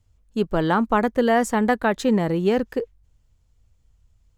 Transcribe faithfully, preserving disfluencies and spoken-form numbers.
இப்பல்லாம் படத்துல சண்ட காட்சி நெறைய இருக்கு.